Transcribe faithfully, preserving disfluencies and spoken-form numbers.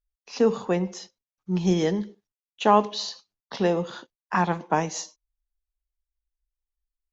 lluwchwynt, nghyn, jobs, clywch, arfbais